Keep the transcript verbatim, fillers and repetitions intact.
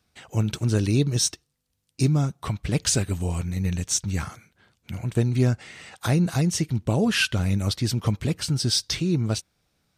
Und unser Leben ist immer komplexer geworden in den letzten Jahren. Und wenn wir einen einzigen Baustein aus diesem komplexen System, was